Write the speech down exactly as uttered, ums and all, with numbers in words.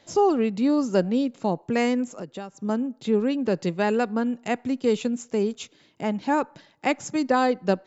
also reduce the need for plans adjustment during the development application stage and help expedite the